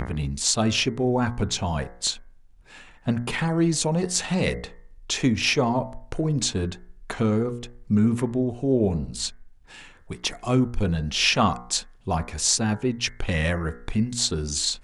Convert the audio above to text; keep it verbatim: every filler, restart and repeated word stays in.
an insatiable appetite, and carries on its head two sharp, pointed, curved, movable horns, which open and shut like a savage pair of pincers.